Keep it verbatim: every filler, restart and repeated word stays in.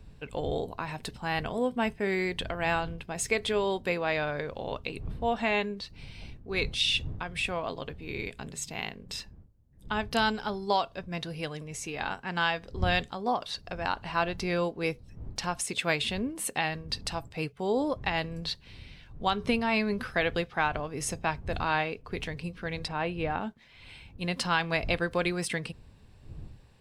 at all. I have to plan all of my food around my schedule, B Y O, or eat beforehand, which I'm sure a lot of you understand. I've done a lot of mental healing this year, and I've learned a lot about how to deal with tough situations and tough people. And one thing I am incredibly proud of is the fact that I quit drinking for an entire year in a time where everybody was drinking.